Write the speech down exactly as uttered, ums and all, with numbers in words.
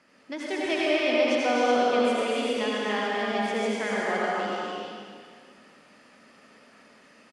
Mister Pickwick and Miss Bobo against Lady Snuggernuff and Missus Colonel Bugsby.